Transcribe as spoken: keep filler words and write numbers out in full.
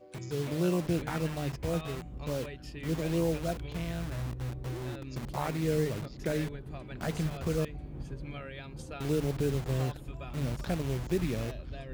It's a little bit out of my budget, but with a little webcam and some audio, like Skype, I can put up a little bit of a, you know, kind of a video